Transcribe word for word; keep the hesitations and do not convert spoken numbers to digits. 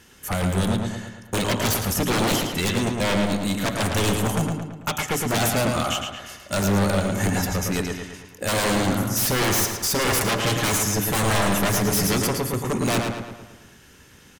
fallen würden. Und ob das passiert oder nicht, deren, ähm, ich glaube, deren Wochenabschlüsse war erstmal im Arsch. Also, ähm, wenn das passiert. Ähm, Cirrus Logic heißt diese Firma, und ich weiß nicht, was sie sonst noch so für Kunden hat.